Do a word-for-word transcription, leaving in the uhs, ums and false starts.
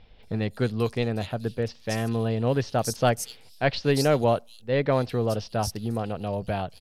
and they're good looking and they have the best family and all this stuff. It's like, actually, you know what? They're going through a lot of stuff that you might not know about.